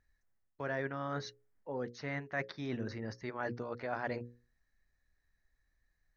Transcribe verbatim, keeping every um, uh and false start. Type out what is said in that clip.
Por ahí unos ochenta kilos, si no estoy mal, tuvo que bajar en...